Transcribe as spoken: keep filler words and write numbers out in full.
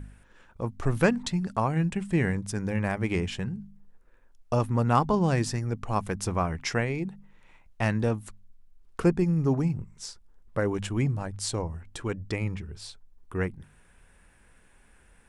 of preventing our interference in their navigation, of monopolizing the profits of our trade, and of clipping the wings by which we might soar to a dangerous greatness.